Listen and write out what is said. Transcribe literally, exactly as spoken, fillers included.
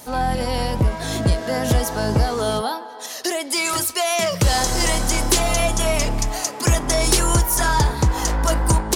человеком, не бежать по головам. Ради успеха, ради денег продаются, покупаются.